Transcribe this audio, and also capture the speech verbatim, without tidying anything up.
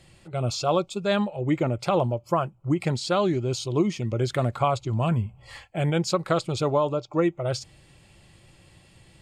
going to sell it to them, or are we going to tell them up front, we can sell you this solution, but it's going to cost you money? And then some customers say, well, that's great, but I